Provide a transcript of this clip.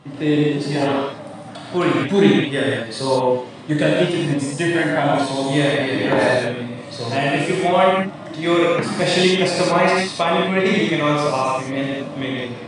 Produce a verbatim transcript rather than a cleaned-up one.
It's yeah. Puri. Puri. Yeah, yeah. So you can eat it with different kind of sauce. Yeah, yeah, yeah. yeah. So and if you want your specially customized pani puri, you can also ask me.